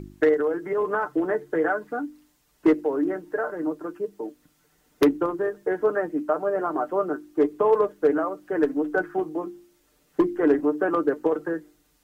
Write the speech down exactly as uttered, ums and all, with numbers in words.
pero él vio una, una esperanza que podía entrar en otro equipo. Entonces eso necesitamos en el Amazonas, que todos los pelados que les gusta el fútbol, sí, que les gusten los deportes,